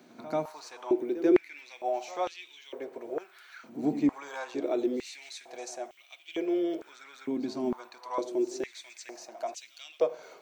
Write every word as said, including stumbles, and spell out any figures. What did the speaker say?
Donc le thème que nous avons choisi aujourd'hui pour vous, vous qui voulez réagir à l'émission, c'est très simple. Appelez-nous au zéro zéro deux cent vingt-trois soixante-cinq soixante-cinq cinquante cinquante